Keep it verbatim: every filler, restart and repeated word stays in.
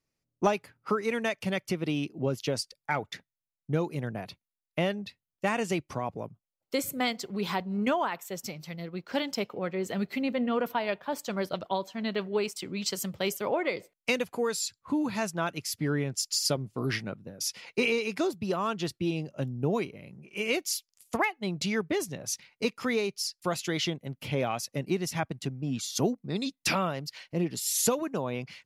Like, her internet connectivity was just out. No internet. And that is a problem. This meant we had no access to internet. We couldn't take orders, and we couldn't even notify our customers of alternative ways to reach us and place their orders. And of course, who has not experienced some version of this? It, it goes beyond just being annoying. It's threatening to your business. It creates frustration and chaos, and it has happened to me so many times, and it is so annoying